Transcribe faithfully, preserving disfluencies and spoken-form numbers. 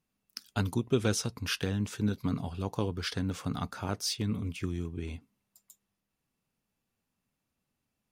An gut bewässerten Stellen findet man auch lockere Bestände von Akazien und Jujube.